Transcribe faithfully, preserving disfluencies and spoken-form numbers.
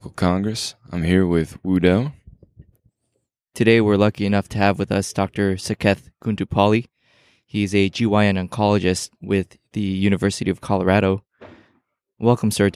Congress. I'm here with Wudell. Today we're lucky enough to have with us Doctor Saketh Kuntupalli. He's a G Y N oncologist with the University of Colorado. Welcome, sir,